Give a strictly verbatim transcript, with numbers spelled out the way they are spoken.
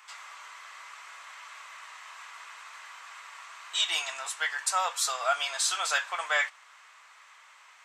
eating in those bigger tubs. So, I mean, as soon as I put them back